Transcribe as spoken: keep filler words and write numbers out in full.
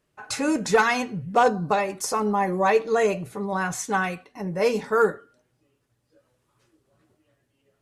Two giant bug bites on my right leg from last night, and they hurt.